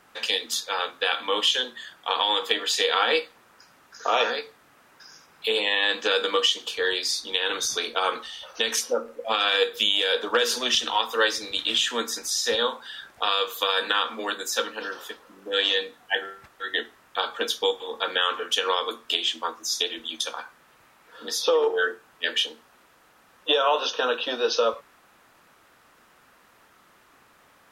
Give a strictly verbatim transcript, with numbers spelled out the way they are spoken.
Second um, that motion. Uh, all in favor say aye. Aye. Aye. And uh, the motion carries unanimously. Um, next up, uh, the uh, the resolution authorizing the issuance and sale of uh, not more than seven hundred fifty million aggregate uh, principal amount of general obligation bonds in the state of Utah. Mister So, Redemption. Yeah, I'll just kind of cue this up.